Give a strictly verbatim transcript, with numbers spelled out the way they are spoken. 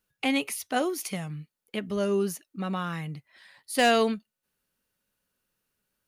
and exposed him. It blows my mind. So